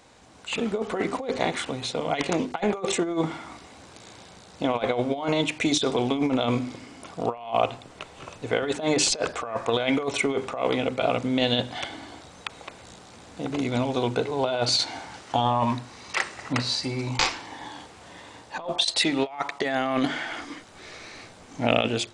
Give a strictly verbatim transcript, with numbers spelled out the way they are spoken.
Should go pretty quick actually. So I can I can go through, you know, like a one inch piece of aluminum rod. If everything is set properly, I can go through it probably in about a minute, maybe even a little bit less. Um, let me see. Helps to lock down. I'll just